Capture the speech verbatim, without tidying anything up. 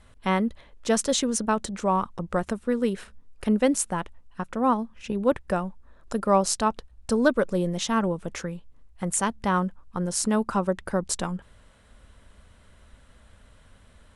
And, just as she was about to draw a breath of relief, convinced that, after all, she would go, the girl stopped deliberately in the shadow of a tree and sat down on the snow-covered curbstone.